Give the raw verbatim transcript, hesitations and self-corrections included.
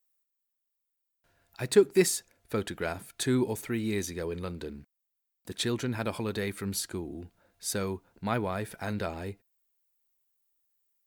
I took this photograph two or three years ago in London. The children had a holiday from school, so my wife and I